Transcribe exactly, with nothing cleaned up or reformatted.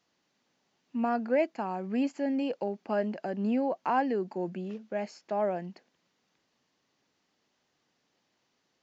Margretta recently opened a new Alu Gobi restaurant.